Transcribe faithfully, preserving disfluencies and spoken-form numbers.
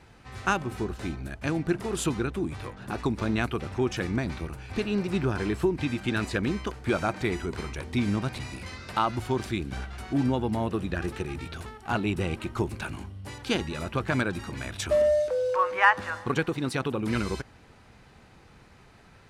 Hub for Fin è un percorso gratuito, accompagnato da coach e mentor, per individuare le fonti di finanziamento più adatte ai tuoi progetti innovativi. Hub for Fin, un nuovo modo di dare credito alle idee che contano. Chiedi alla tua Camera di Commercio. Buon viaggio. Progetto finanziato dall'Unione Europea.